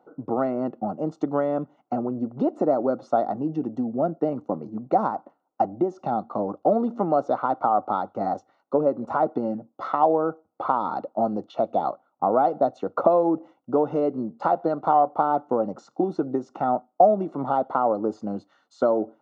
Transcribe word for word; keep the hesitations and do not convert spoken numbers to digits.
brand on Instagram. And when you get to that website, I need you to do one thing for me. You got a discount code only from us at High Power Podcast. Go ahead and type in PowerPod on the checkout. All right, that's your code. Go ahead and type in PowerPod for an exclusive discount only from High Power listeners. So